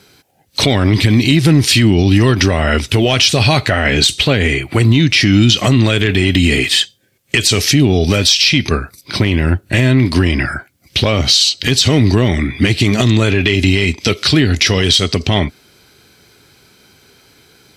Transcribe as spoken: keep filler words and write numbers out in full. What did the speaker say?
Corn can even fuel your drive to watch the Hawkeyes play when you choose unleaded eighty-eight. It's a fuel that's cheaper, cleaner, and greener. Plus, it's homegrown, making unleaded eighty-eight the clear choice at the pump.